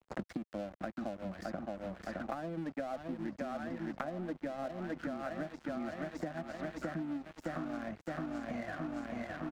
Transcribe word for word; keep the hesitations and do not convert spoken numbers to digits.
the people I call myself. I am the God who redeems. I am the God. I am the God. Rescues. That's who I am.